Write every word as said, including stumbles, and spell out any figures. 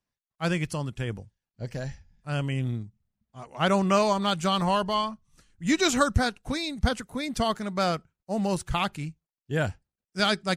I think it's on the table. Okay. I mean, I, I don't know. I'm not John Harbaugh. You just heard Pat Queen, Patrick Queen talking about almost cocky. Yeah. Like, like